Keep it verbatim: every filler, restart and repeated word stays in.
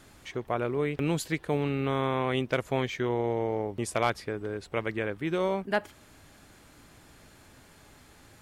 și pe ale lui. Nu strică un uh, interfon și o instalație de supraveghere video. Dat